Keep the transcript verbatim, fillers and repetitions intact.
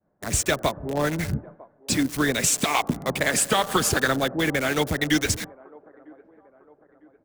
I step up, one, two, three, and I stop. Okay, I stop for a second. I'm like, wait a minute, I don't know if I can do this.